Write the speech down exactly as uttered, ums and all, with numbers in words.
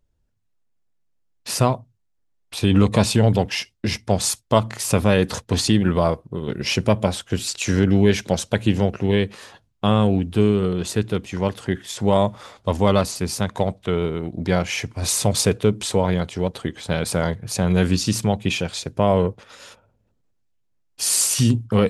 Ça, c'est une location, donc je, je pense pas que ça va être possible. Bah, euh, je sais pas, parce que si tu veux louer, je pense pas qu'ils vont te louer un ou deux euh, setups, tu vois le truc. Soit, bah voilà, c'est cinquante euh, ou bien, je sais pas, cent setups, soit rien, tu vois le truc. C'est un, c'est un, c'est un investissement qu'ils cherchent. C'est pas, euh, si, ouais,